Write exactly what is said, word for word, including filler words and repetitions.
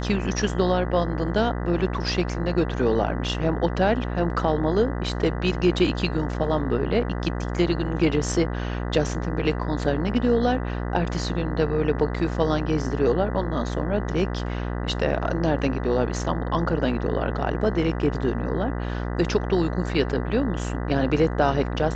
iki yüz üç yüz dolar bandında böyle tur şeklinde götürüyorlarmış. Hem otel hem kalmalı, işte bir gece iki gün falan böyle. İlk gittikleri günün gecesi Justin Timberlake konserine gidiyorlar. Ertesi gün de böyle Bakü'yü falan gezdiriyorlar. Ondan sonra direkt işte nereden gidiyorlar? İstanbul, Ankara'dan gidiyorlar galiba. Direkt geri dönüyorlar. Ve çok da uygun fiyata, biliyor musun? Yani bilet dahil.